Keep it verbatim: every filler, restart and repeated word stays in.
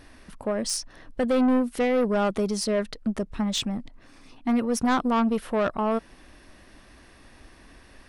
of course, but they knew very well they deserved the punishment, and it was not long before all